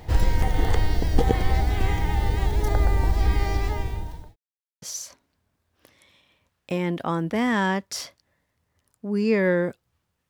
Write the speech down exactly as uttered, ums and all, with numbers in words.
And on that, we're